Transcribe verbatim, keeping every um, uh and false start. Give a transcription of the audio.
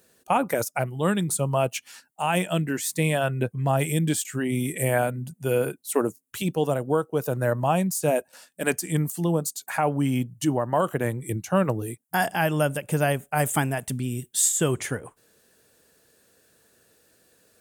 podcast, I'm learning so much. I understand my industry and the sort of people that I work with and their mindset, and it's influenced how we do our marketing internally. I, I love that because I I find that to be so true.